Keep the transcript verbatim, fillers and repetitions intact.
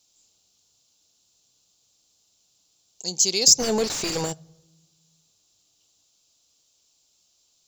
интересные мультфильмы